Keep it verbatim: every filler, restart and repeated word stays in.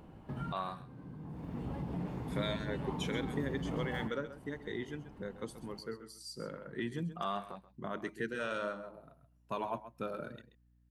اه. فكنت شغال فيها اتش ار، يعني بدات فيها كايجنت، كاستمر سيرفيس ايجنت. اه. بعد كده طلعت